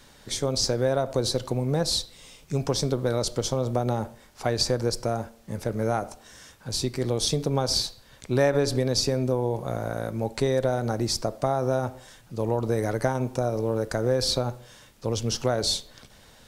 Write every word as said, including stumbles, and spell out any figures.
La infección severa puede ser como un mes y un por ciento de las personas van a fallecer de esta enfermedad. Así que los síntomas leves vienen siendo uh, moquera, nariz tapada, dolor de garganta, dolor de cabeza, dolores musculares.